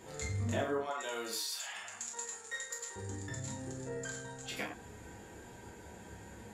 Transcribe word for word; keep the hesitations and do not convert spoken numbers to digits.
Everyone knows. Chica.